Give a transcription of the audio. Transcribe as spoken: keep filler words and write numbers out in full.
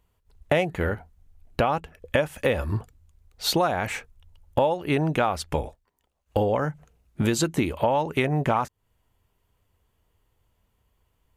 anchor.fm slash allingospel or visit the All In Gospel